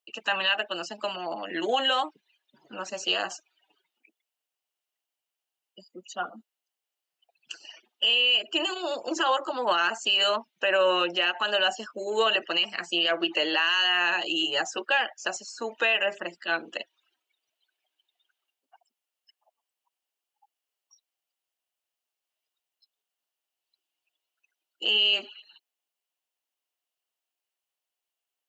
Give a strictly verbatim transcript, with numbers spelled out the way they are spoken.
que también la reconocen como lulo. No sé si has escuchado. Eh, tiene un, un sabor como ácido, pero ya cuando lo haces jugo le pones así agüita helada y azúcar, se hace súper refrescante. Y